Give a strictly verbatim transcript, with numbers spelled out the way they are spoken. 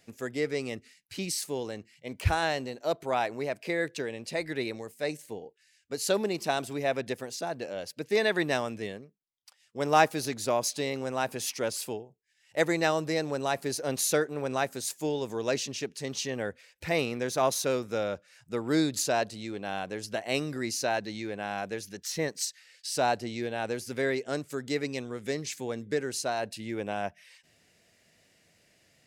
and forgiving and peaceful and, and kind and upright, and we have character and integrity and we're faithful. But so many times we have a different side to us. But then every now and then, when life is exhausting, when life is stressful, every now and then when life is uncertain, when life is full of relationship tension or pain, there's also the, the rude side to you and I. There's the angry side to you and I. There's the tense side to you and I. There's the very unforgiving and revengeful and bitter side to you and I.